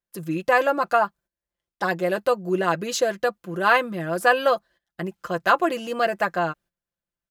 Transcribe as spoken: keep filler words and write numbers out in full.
वीट आयलो म्हाका. तागेलो तो गुलाबी शर्ट पुराय म्हेळो जाल्लो आनी खतां पडिल्लीं मरे ताका.